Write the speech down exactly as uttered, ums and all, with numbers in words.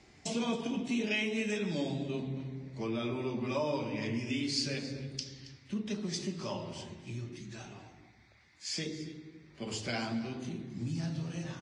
mostrò tutti i regni del mondo con la loro gloria e gli disse: tutte queste cose io ti darò se, prostrandoti, mi adorerai.